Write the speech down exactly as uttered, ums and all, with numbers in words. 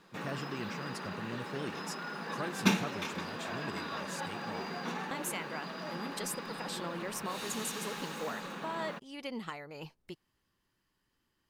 Casualty Insurance Company and Affiliates. Price and coverage match limited by state law. I'm Sandra, and I'm just the professional your small business was looking for. But you didn't hire me. Be-